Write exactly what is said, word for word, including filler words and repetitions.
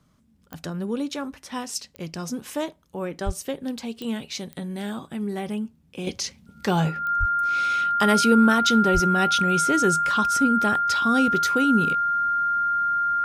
I've done the woolly jumper test, it doesn't fit, or it does fit and I'm taking action, and now I'm letting it go. And as you imagine those imaginary scissors cutting that tie between you,